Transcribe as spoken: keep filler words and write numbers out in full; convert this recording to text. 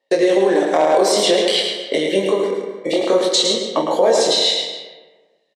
se déroule à Osijek et Vinkovci en Croatie.